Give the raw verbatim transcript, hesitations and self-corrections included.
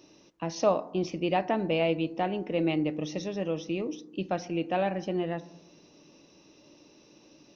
Açò incidirà també a evitar l'increment de processos erosius i facilitar la regeneració.